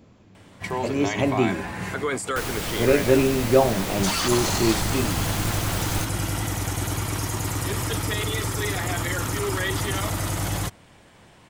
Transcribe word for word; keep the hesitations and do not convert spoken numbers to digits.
And it's handy. I'll go ahead and start the machine. Gregory Young and Q C D. Instantaneously, I have air fuel ratio.